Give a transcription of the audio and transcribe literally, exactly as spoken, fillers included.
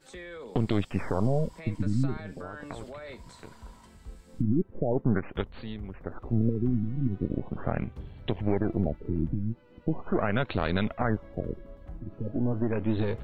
Und durch die Sonne sind die Linde Die Lebzeiten des Ötzi muss das grüne Linde gewesen sein, doch wurde immer kälter bis zu einer kleinen Eiszeit. Ich habe immer wieder diese